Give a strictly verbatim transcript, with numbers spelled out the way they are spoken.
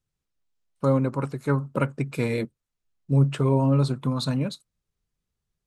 Fue un deporte que practiqué mucho en los últimos años.